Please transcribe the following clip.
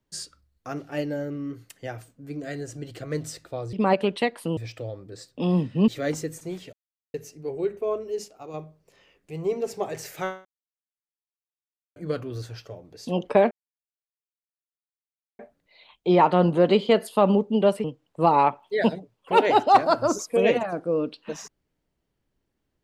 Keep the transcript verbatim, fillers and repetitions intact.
an einem, ja, wegen eines Medikaments quasi Michael Jackson verstorben bist. Mhm. Ich weiß jetzt nicht, ob es jetzt überholt worden ist, aber wir nehmen das mal als Fakt, dass du Überdosis verstorben bist. Okay. Ja, dann würde ich jetzt vermuten, dass ich war. Ja, korrekt. Ja, das ist korrekt. Sehr gut. Das